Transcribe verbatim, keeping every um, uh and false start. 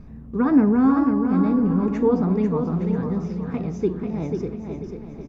run around and then you know throw something or something or just hide and seek hide and seek